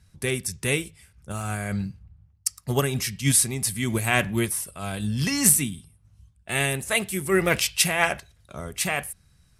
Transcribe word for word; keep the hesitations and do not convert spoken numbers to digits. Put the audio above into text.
day to day. Um, I want to introduce an interview we had with uh, Lizzie. And thank you very much, Chad, uh, Chad,